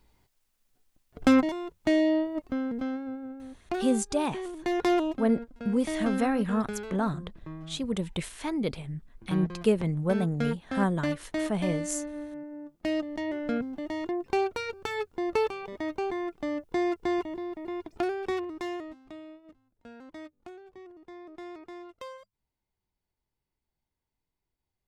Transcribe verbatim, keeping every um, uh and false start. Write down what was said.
His death, when, with her very heart's blood, she would have defended him and given willingly her life for his.